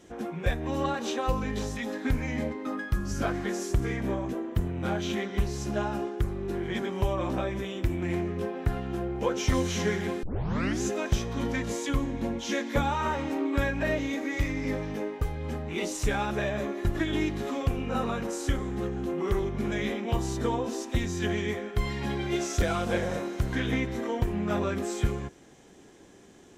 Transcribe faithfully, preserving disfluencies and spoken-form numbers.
Не плач, а лиш зітхни, захистимо наші міста від ворога війни. Почувши листочку ти цю, чекай мене і вір, і сяде в клітку на ланцюг брудний московський звір, і сяде в клітку на ланцюг.